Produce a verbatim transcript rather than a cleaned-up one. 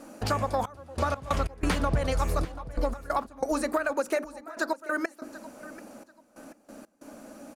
Tropical, biological, beating up any obstacle, optimal, optimal, oozing, credible, was capable, magical, scary, mystical.